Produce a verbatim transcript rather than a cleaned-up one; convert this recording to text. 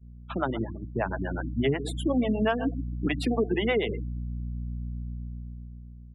하나님이 함께 안 하면 예수 믿는 우리 친구들이